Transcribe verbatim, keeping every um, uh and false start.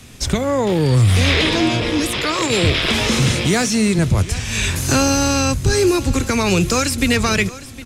Let's go! Let's go! Ia zi, nepoate. Uh, păi, mă bucur că m-am întors. Bine v-am regăsit.